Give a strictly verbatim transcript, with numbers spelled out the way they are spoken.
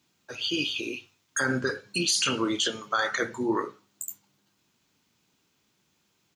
Hihi and the eastern region by Kaguru.